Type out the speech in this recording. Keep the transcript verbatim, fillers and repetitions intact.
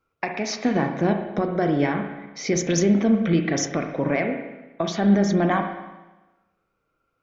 Aquesta data pot variar si es presenten pliques per correu o s'han d'esmenar.